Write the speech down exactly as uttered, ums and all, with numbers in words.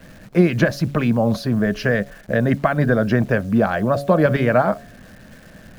e Jesse Plemons invece eh, nei panni dell'agente F B I, una storia vera